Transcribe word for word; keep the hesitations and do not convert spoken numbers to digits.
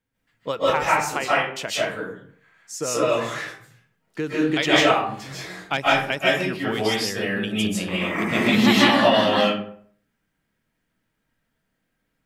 Well, it well, passed the type, type checker. checker. So, so good, good, good job. job. I, th I, I, think I think your, your voice, voice there needs a name. I think you should call it